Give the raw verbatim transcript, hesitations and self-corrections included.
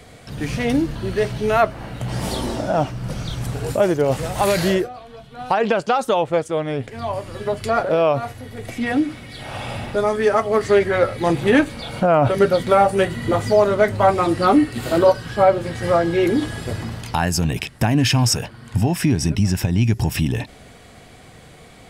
Die Schienen, die dichten ab. Ja, weiß ich doch. Aber die halten das Glas auch fest, oder nicht? Genau, und das Glas, ja. Glas zu fixieren. Dann haben wir Abrollschwenkel montiert, ja. damit das Glas nicht nach vorne wegwandern kann. Dann läuft die Scheibe sozusagen gegen. Also Nick, deine Chance. Wofür sind diese Verlegeprofile?